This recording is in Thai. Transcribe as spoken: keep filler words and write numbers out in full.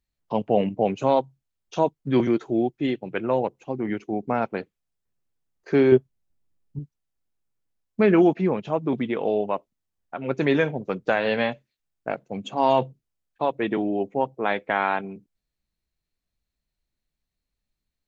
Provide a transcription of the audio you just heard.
ของผมผมชอบชอบดู YouTube พี่ผมเป็นโรคแบบชอบดู YouTube มากเลยคือไม่รู้พี่ผมชอบดูวิดีโอแบบมันก็จะมีเรื่องผมสนใจใช่ไหมแบบผมชอบชอบไปดูพวกรายการ